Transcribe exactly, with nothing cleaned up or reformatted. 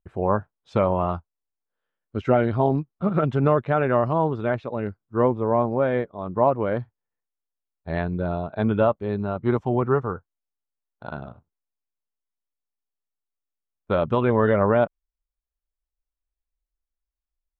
before. So uh, I was driving home to North County to our homes and accidentally drove the wrong way on Broadway and uh, ended up in uh, beautiful Wood River. Uh, the building we're going to rent